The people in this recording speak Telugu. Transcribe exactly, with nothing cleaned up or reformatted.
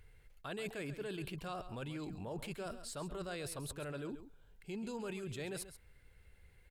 అనేక ఇతర లిఖిత మరియు మౌఖిక సంప్రదాయ సంస్కరణలు హిందూ మరియు జైన